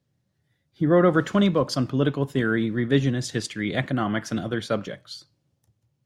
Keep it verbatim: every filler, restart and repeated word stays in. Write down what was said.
He wrote over twenty books on political theory, revisionist history, economics, and other subjects.